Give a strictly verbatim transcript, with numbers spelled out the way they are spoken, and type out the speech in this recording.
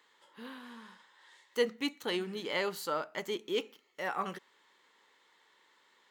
Den bitre ironi er jo så, at det ikke er Henri